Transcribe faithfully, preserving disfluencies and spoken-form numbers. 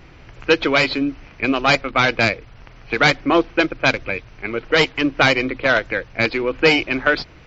situation in the life of our day. She writes most sympathetically and with great insight into character, as you will see in her